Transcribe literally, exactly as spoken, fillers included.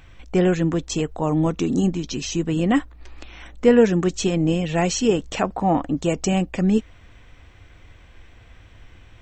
Delo Rinpoche kor ngotu nyingdu chik shubayina. Delo Rinpoche ne Rashi kyabkon geten kamik